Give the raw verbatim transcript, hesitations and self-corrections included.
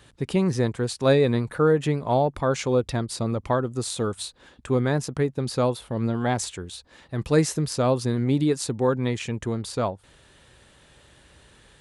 The king's interest lay in encouraging all partial attempts on the part of the serfs to emancipate themselves from their masters and place themselves in immediate subordination to himself.